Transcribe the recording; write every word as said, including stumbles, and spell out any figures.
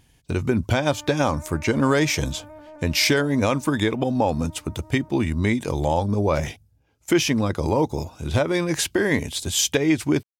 that have been passed down for generations and sharing unforgettable moments with the people you meet along the way. Fishing like a local is having an experience that stays with